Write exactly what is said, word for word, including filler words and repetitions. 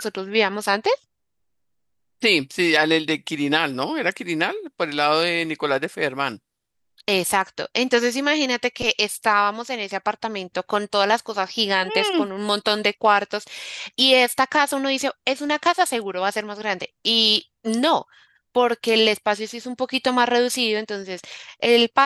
nosotros vivíamos antes. Sí, sí, al el de Quirinal, ¿no? Era Quirinal, por el lado de Nicolás de Federman. Exacto. Entonces imagínate que estábamos en ese apartamento con todas las cosas gigantes, Mm, con un montón de cuartos, y esta casa uno dice, es una casa, seguro va a ser más grande. Y no, porque el espacio sí es un poquito más reducido, entonces el